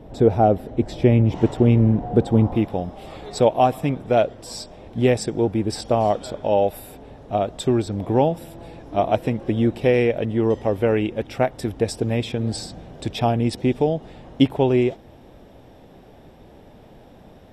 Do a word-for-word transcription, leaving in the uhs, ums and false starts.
to have exchange between between people. So I think that, yes, it will be the start of uh, tourism growth. Uh, I think the U K and Europe are very attractive destinations to Chinese people. Equally,